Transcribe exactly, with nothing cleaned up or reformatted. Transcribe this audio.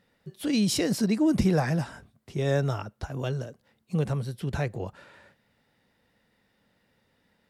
最现实的一个问题来了，天哪，台湾人，因为他们是住泰国，